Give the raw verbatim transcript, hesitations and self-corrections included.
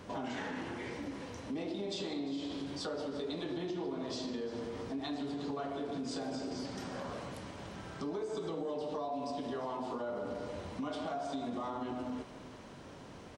country. Making a change starts with the individual initiative and ends with a collective consensus. The list of the world's problems could go on forever, much past the environment,